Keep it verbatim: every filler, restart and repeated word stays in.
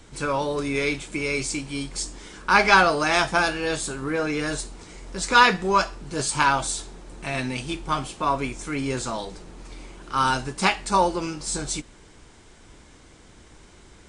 to all you H V A C geeks. I got a laugh out of this. It really is. This guy bought this house, and the heat pump's probably three years old. Uh, the tech told him since he